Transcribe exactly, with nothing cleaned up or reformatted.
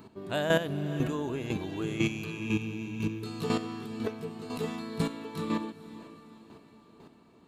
and going away.